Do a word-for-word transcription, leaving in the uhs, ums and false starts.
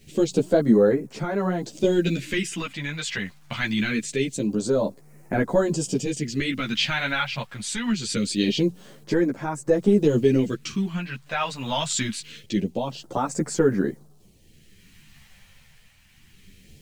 first of February, China ranked third in the facelifting industry, behind the United States and Brazil. And according to statistics made by the China National Consumers Association, during the past decade, there have been over two hundred thousand lawsuits due to botched plastic surgery.